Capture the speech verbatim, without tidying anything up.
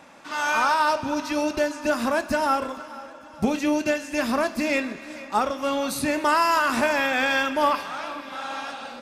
بوجود ازدهرة أرض بوجود ازدهرة الأرض وسماها محمد